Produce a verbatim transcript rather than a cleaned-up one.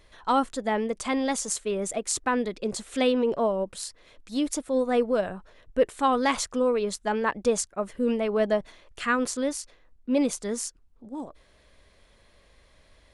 After them, the ten lesser spheres expanded into flaming orbs. Beautiful they were, but far less glorious than that disk of whom they were the counsellors, ministers, what?